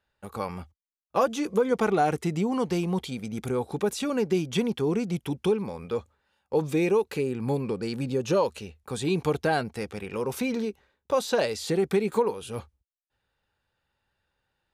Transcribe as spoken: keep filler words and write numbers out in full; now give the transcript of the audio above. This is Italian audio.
Com. Oggi voglio parlarti di uno dei motivi di preoccupazione dei genitori di tutto il mondo, ovvero che il mondo dei videogiochi, così importante per i loro figli, possa essere pericoloso.